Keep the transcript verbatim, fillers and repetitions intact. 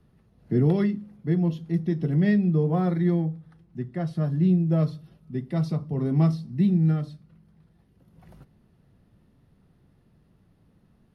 Pero hoy vemos este tremendo barrio de casas lindas, de casas por demás dignas,